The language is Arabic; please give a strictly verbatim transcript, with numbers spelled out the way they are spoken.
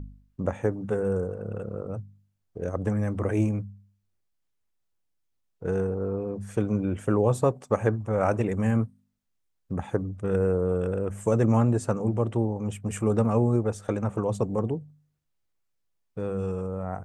بحب آه، عبد المنعم إبراهيم. آه، في ال- في الوسط بحب عادل إمام. بحب آه، فؤاد المهندس، هنقول برضو مش مش في القدام قوي، بس خلينا في الوسط برضو. آه،